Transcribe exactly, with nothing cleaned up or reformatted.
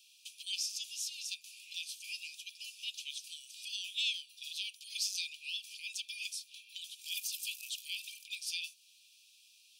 Prices of the season, plus finance with no interest for a full year. Closeout prices on all kinds of bikes. Motorbikes and Fitness grand opening sale.